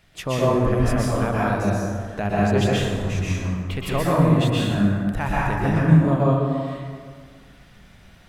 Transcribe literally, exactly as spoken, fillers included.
چهارمین حساب عرض در گذشته کتاب نوشتم تحت همین باب